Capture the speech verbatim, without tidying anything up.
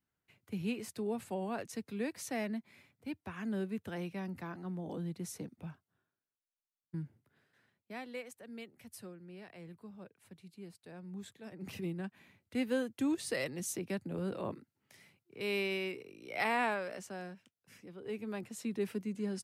Det helt store forhold til gløgg, Sanne, det er bare noget, vi drikker en gang om året i december. Hmm. Jeg har læst, at mænd kan tåle mere alkohol, fordi de har større muskler end kvinder. Det ved du, Sanne, sikkert noget om. Øh, ja, altså, jeg ved ikke, man kan sige det, fordi de har